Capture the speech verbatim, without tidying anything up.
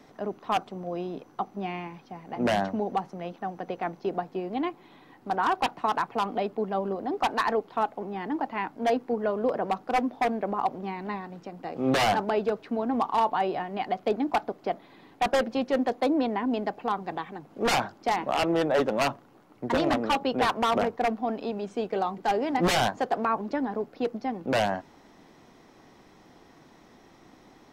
រូបថតជាមួយអុកញ៉ាចាដែលមានឈ្មោះរបស់សម្លេងក្នុងប្រទេសកម្ពុជារបស់យើងណាមកដល់គាត់ថតអាប្លង់ដីពុះលោលក់ហ្នឹងគាត់ដាក់រូបថតអុកញ៉ាហ្នឹងគាត់ថាដីពុះលោលក់របស់ក្រុមហ៊ុនរបស់អុកញ៉ាណានេះចឹងទៅដើម្បីយកឈ្មោះហ្នឹងមកអបឲ្យអ្នកដែលទិញហ្នឹងគាត់ទុកចិត្តតែពេលប្រជាជនទៅទិញមានណាមានតែប្លង់กระดาษហ្នឹងចាអត់មានអីទាំងអស់នេះមិនខុសពីការបោកដោយក្រុមហ៊ុន E B C កន្លងទៅណាសិតតែបោកអញ្ចឹងអារូបភាពអញ្ចឹងបាទ